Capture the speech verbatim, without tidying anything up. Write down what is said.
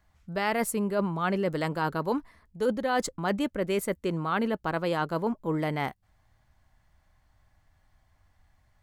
பாரசிங்கம் மாநில விலங்காகவும், துத்ராஜ் மத்தியப் பிரதேசத்தின் மாநிலப் பறவையாகவும் உள்ளன.